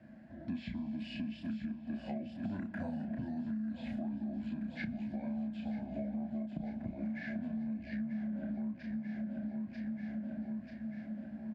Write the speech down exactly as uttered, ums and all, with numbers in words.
The services that give the ultimate accountability is for those that choose violence on a vulnerable population, as usual,